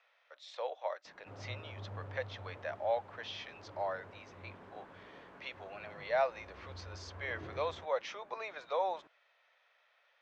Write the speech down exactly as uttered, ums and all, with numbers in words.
It's so hard to continue to perpetuate that all Christians are these hateful people, when in reality, the fruits of the Spirit, for those who are true believers, those